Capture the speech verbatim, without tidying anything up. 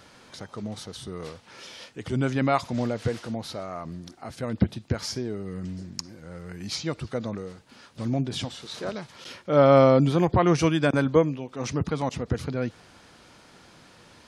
que ça commence à se... et que le neuvième art, comme on l'appelle, commence à, à faire une petite percée euh, euh, ici, en tout cas dans le, dans le monde des sciences sociales. Euh, nous allons parler aujourd'hui d'un album, donc je me présente, je m'appelle Frédéric.